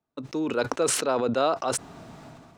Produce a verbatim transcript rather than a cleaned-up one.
ಮತ್ತು ರಕ್ತಸ್ರಾವದ